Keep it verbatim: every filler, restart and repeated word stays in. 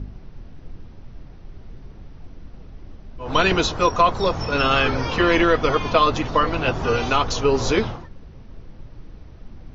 My name is Phil Cockcliffe, and I'm curator of the herpetology department at the Knoxville Zoo.